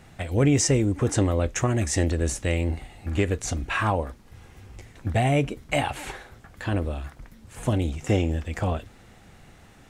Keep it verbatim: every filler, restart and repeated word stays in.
Hey, what do you say we put some electronics into this thing and give it some power? Bag F, kind of a funny thing that they call it.